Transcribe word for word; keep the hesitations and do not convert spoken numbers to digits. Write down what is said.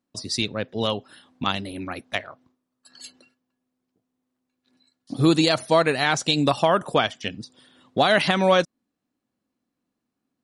You see it right below my name right there. Who the F farted asking the hard questions? Why are hemorrhoids